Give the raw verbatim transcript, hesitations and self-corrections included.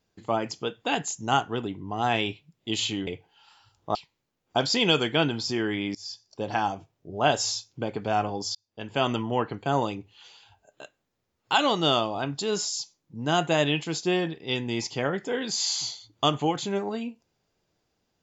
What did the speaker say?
fights, but that's not really my issue. Like, I've seen other Gundam series that have less mecha battles and found them more compelling. I don't know. I'm just not that interested in these characters, unfortunately.